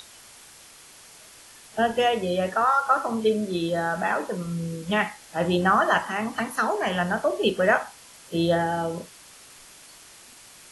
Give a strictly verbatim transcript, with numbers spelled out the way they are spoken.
Ok, vậy có có thông tin gì báo cho mình nha. Tại vì nói là tháng tháng sáu này là nó tốt nghiệp rồi đó. Thì uh,